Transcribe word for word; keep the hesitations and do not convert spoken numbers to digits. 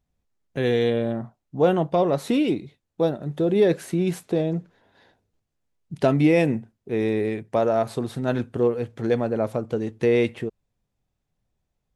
Eh, bueno, Paula, sí, bueno, en teoría existen también eh, para solucionar el, pro- el problema de la falta de techo.